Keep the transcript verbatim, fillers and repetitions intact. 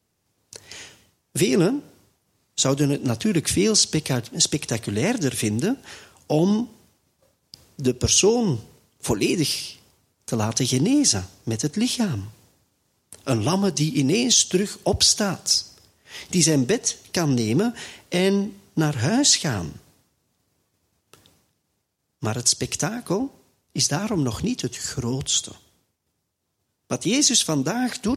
Velen zouden het natuurlijk veel spectaculairder vinden om de persoon volledig te laten genezen met het lichaam. Een lamme die ineens terug opstaat, die zijn bed kan nemen en naar huis gaan. Maar het spektakel is daarom nog niet het grootste. Wat Jezus vandaag doet,